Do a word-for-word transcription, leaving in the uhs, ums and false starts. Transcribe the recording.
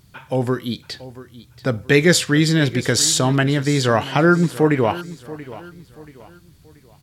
overeat. Overeat. The biggest reason is because so many of these are one hundred forty to